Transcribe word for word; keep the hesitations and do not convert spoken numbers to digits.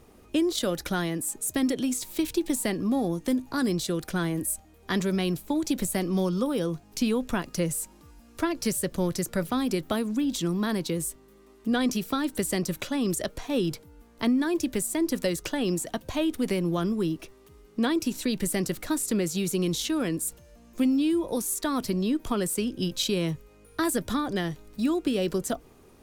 Insured clients spend at least fifty percent more than uninsured clients and remain forty percent more loyal to your practice. Practice support is provided by regional managers. ninety-five percent of claims are paid, and ninety percent of those claims are paid within one week. ninety-three percent of customers using insurance renew or start a new policy each year. As a partner, you'll be able to